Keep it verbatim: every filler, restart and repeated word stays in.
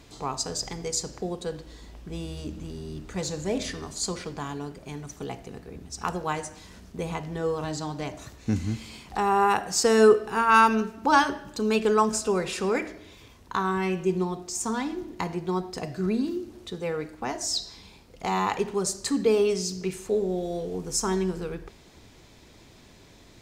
process, and they supported the, the preservation of social dialogue and of collective agreements. Otherwise, they had no raison d'être. Mm-hmm. uh, so, um, well, to make a long story short, I did not sign, I did not agree to their requests. Uh, it was two days before the signing of the report.